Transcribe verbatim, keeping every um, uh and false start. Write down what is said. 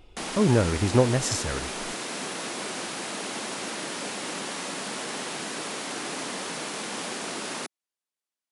Oh no, it is not necessary.